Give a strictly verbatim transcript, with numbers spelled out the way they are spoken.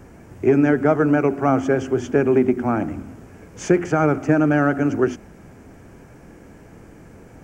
in their governmental process was steadily declining. Six out of ten Americans were